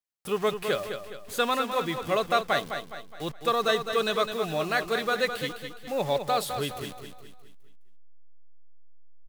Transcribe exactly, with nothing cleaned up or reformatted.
କର୍ତ୍ତୃପକ୍ଷ ସେମାନଙ୍କ ବିଫଳତା ପାଇଁ ଉତ୍ତରଦାୟିତ୍ୱ ନେବାକୁ ମନା କରିବା ଦେଖି ମୁଁ ହତାଶ ହୋଇଥିଲି।